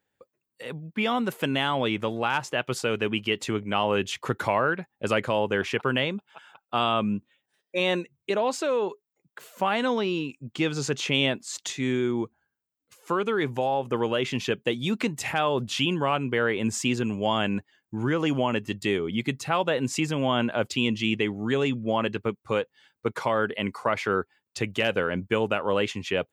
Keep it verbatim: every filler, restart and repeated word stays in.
beyond the finale, the last episode that we get to acknowledge Cricard, as I call their shipper name. Um, and it also finally gives us a chance to further evolve the relationship that you can tell Gene Roddenberry in season one really wanted to do. You could tell that in season one of T N G, they really wanted to put, put Picard and Crusher together and build that relationship.